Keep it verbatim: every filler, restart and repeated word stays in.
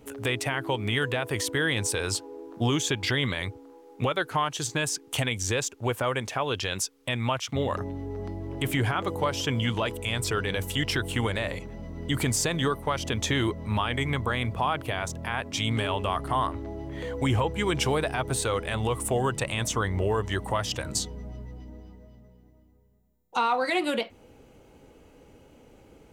they tackle near-death experiences, lucid dreaming, whether consciousness can exist without intelligence, and much more. If you have a question you'd like answered in a future Q and A, you can send your question to minding the brain podcast at gmail dot com. We hope you enjoy the episode and look forward to answering more of your questions. Uh, we're going to go to